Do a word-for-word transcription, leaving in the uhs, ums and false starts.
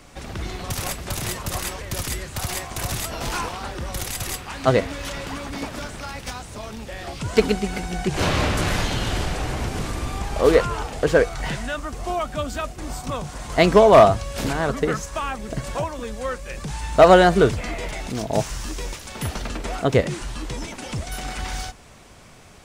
Oke. Tik tik tik tik. Oke, oh, sorry. En kvar bara. Nej, vad trist. Vad var den slut? Ja. Okej.